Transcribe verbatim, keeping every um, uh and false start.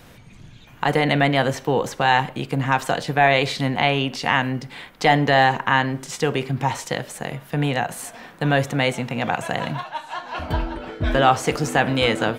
I don't know many other sports where you can have such a variation in age and gender and still be competitive. So for me, that's the most amazing thing about sailing. The last six or seven years I've